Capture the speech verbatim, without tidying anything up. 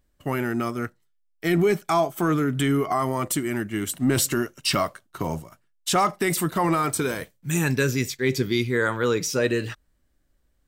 point or another. And without further ado, I want to introduce Mister Chuck Kova. Chuck, thanks for coming on today. Man, Desi, it's great to be here. I'm really excited.